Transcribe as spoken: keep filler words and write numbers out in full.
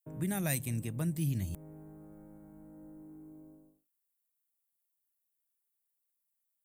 बिना लाइक इनके बनती ही नहीं।